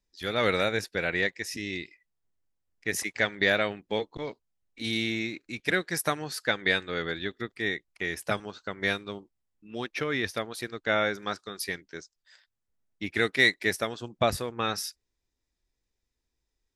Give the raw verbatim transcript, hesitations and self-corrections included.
Yo la verdad esperaría que sí, que sí cambiara un poco y, y creo que estamos cambiando, Ever. Yo creo que, que estamos cambiando mucho y estamos siendo cada vez más conscientes. Y creo que, que estamos un paso más,